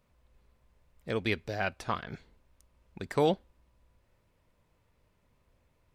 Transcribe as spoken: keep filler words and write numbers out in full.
It'll be a bad time. We cool?